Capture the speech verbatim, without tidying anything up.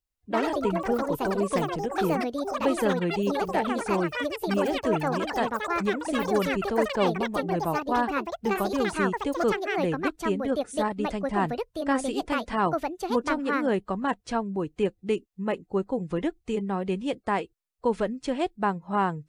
Đó là tình thương của tôi dành cho Đức Tiến. Bây giờ người đi cũng đã đi rồi, nghĩa tử nghĩa tận. Những gì buồn thì tôi cầu mong mọi người bỏ qua, đừng có điều gì tiêu cực để Đức Tiến được ra đi thanh thản. Ca sĩ Thanh Thảo, một trong những người có mặt trong buổi tiệc định mệnh cuối cùng với Đức Tiến nói đến hiện tại, cô vẫn chưa hết bàng hoàng